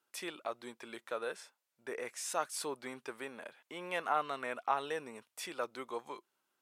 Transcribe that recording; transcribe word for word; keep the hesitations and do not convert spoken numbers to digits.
till att du inte lyckades, det är exakt så du inte vinner. Ingen annan är anledningen till att du gav upp.